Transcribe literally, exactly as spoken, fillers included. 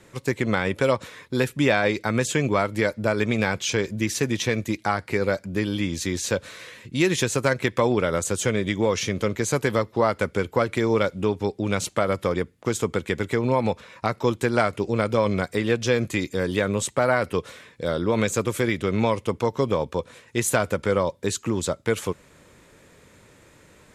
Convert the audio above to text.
forte che mai, però l'F B I ha messo in guardia dalle minacce di sedicenti hacker dell'ISIS. Ieri c'è stata anche paura alla stazione di Washington, che è stata evacuata per qualche ora dopo una sparatoria. Questo perché? Perché un uomo ha accoltellato una donna e gli agenti eh, gli hanno sparato, eh, l'uomo è stato ferito e morto poco dopo, è stata però esclusa per fortuna